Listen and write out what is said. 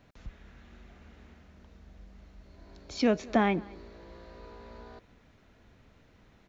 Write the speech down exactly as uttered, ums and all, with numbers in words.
все отстань